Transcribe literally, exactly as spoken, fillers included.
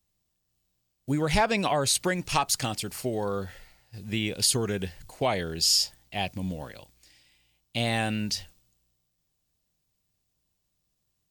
We were having our Spring Pops concert for the assorted choirs at Memorial. And